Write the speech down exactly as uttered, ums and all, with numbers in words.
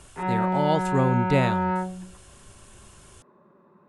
They are all thrown down.